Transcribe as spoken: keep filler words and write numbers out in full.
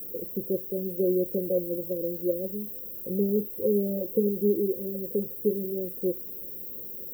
situações aí eu também a levar em viagem, mas uh, quando há um questionamento